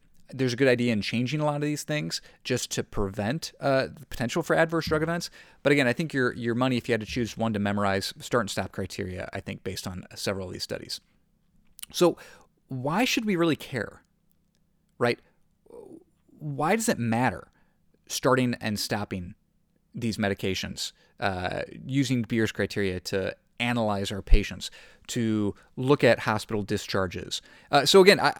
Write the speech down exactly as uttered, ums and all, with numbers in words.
there's a good idea in changing a lot of these things just to prevent uh, the potential for adverse drug events. But again, I think your your money, if you had to choose one to memorize, start and stop criteria, I think based on several of these studies. So why should we really care, right? Why does it matter starting and stopping these medications, uh, using Beers criteria to analyze our patients, to look at hospital discharges? Uh, so again, I,